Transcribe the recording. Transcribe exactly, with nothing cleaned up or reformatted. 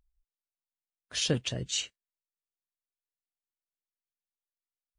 Krzyczeć.